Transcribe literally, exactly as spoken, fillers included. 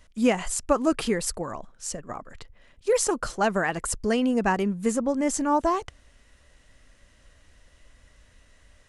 Yes, but look here, Squirrel, said Robert. You're so clever at explaining about invisibleness and all that.